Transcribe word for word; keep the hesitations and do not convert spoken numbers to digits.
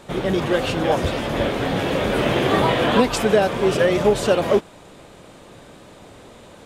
any direction you want. Next to that is a whole set of